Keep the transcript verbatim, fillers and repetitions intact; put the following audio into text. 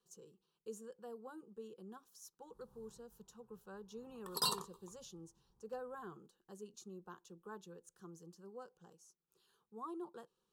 is that there won't be enough sport reporter, photographer, junior reporter positions to go round as each new batch of graduates comes into the workplace. Why not let